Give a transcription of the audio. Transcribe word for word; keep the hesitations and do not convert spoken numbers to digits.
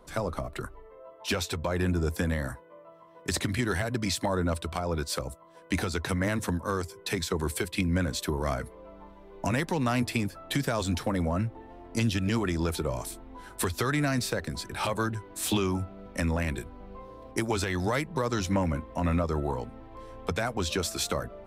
helicopter, just to bite into the thin air. Its computer had to be smart enough to pilot itself because a command from Earth takes over fifteen minutes to arrive. On April nineteenth, two thousand twenty-one, Ingenuity lifted off. For thirty-nine seconds, it hovered, flew, and landed. It was a Wright brothers moment on another world, but that was just the start.